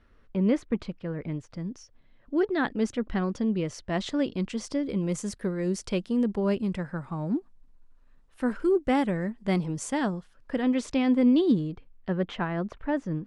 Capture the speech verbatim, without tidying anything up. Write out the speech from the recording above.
In this particular instance, would not Mister Pendleton be especially interested in Missus Carew's taking the boy into her home? For who better than himself could understand the need of a child's presence?